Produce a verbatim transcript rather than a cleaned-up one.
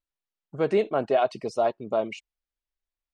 Überdehnt man derartige Seiten beim